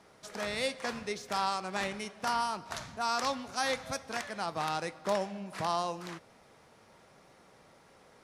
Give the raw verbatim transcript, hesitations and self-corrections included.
Streken die staan mij niet aan, daarom ga ik vertrekken naar waar ik kom van.